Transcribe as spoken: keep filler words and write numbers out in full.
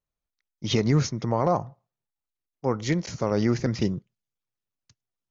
Gan yiwet n tmeɣra, urǧin teḍra yiwet am tin.